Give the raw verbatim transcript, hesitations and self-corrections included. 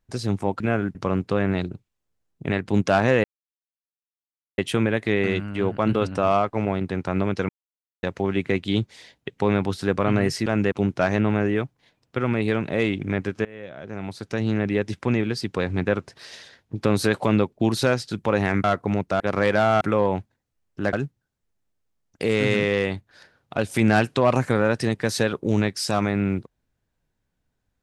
se enfoquen al pronto en el, en el puntaje. De hecho, mira que yo Mm, cuando ujú. estaba como intentando meterme en la pública aquí, eh, pues me postulé para Ujú. medicina, de puntaje no me dio, pero me dijeron, hey, métete, ah, tenemos estas ingenierías disponibles y puedes meterte. Entonces, cuando cursas, tú, por ejemplo, como tal carrera, lo, la, Ujú. eh, al final todas las carreras tienen que hacer un examen